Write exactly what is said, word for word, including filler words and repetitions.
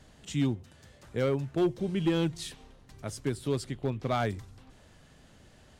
tio. É um pouco humilhante as pessoas que contraem